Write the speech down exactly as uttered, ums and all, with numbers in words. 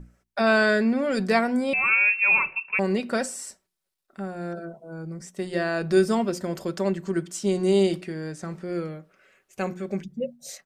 Euh, nous, le dernier en Écosse. Euh, donc c'était il y a deux ans parce qu'entre-temps, du coup, le petit est né et que c'est un peu, euh, c'était un peu compliqué.